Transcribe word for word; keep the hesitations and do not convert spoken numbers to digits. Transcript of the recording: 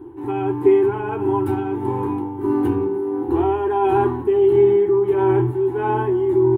かけらもなく笑っているやつがいる。